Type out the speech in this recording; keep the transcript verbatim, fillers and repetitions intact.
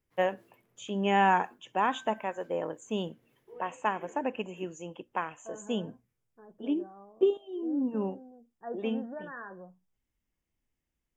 tinha debaixo da casa dela, assim, passava, sabe aquele riozinho que passa, assim? Aham. Ai, que legal. Limpinho, Hum, aí você vivia limpo. na água.